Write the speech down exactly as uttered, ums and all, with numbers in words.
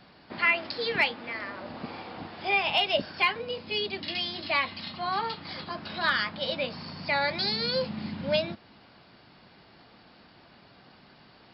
Key right now. It is seventy-three degrees at four o'clock. It is sunny, windy.